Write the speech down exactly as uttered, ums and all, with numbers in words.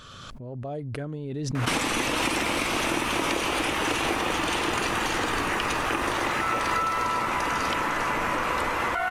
Well, by gummy, it isn't.